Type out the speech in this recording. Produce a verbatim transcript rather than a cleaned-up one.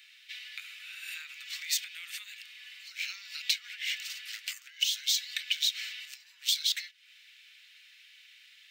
Haven't the police been notified? Ja, natürlich. De police sind getjes voor ze escape.